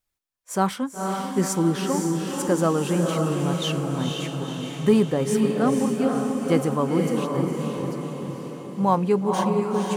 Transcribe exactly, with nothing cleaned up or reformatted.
«Саша, ты слышал?» — сказала женщина младшему мальчику. «Доедай свой гамбургер, дядя Володя ждет». «Мам, я больше не хочу».